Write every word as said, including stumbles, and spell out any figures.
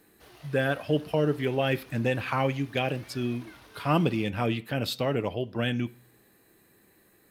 that whole part of your life, and then how you got into comedy and how you kinda started a whole brand new